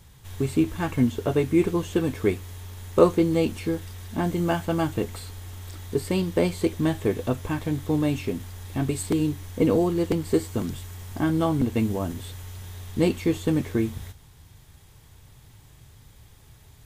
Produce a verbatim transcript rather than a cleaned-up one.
we see patterns of a beautiful symmetry, both in nature and in mathematics. The same basic method of pattern formation can be seen in all living systems and non-living ones. Nature's symmetry